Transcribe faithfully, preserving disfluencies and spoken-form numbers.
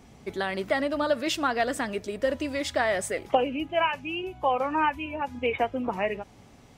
आणि त्याने तुम्हाला विश मागायला सांगितली तर ती विश काय असेल? पहिली तर आधी कोरोना आधी ह्या देशातून बाहेर